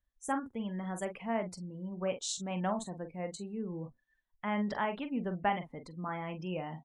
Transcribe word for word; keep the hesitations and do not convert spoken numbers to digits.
Something has occurred to me which may not have occurred to you, and I give you the benefit of my idea.